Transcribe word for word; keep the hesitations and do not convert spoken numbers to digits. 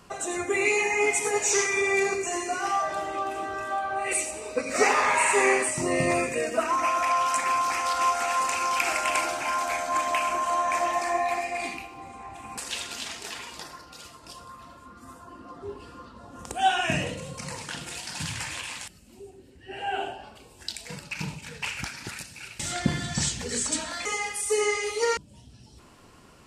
To reach the truth and lies, the cross is new divine. Right. Yeah.